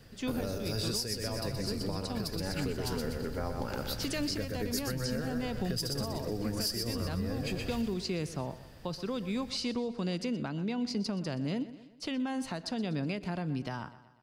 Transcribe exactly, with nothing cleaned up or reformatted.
Uh, I just say valve techniques of bottom piston actuators and their valve lamps. 시장실에 따르면 진산의 봄부터 텍사스 남부 국경 도시에서 버스로 뉴욕시로 보내진 망명 신청자는 칠만 사천여 명에 달합니다.